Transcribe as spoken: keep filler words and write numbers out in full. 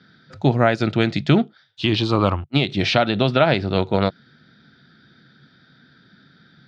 Horizon dvadsaťdva. Tiež je zadarmo. Nie, tiež šard je dosť drahý za toho okolo.